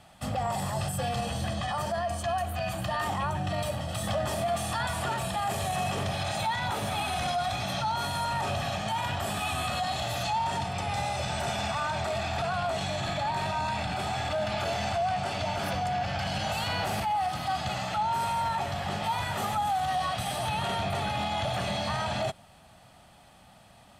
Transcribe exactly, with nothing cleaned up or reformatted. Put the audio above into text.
that I take, all the choices that I make, when you find for nothing, tell me what it's for, make me understand. I've been close in the dark, looking for the answer. Is there something more than what I can handle?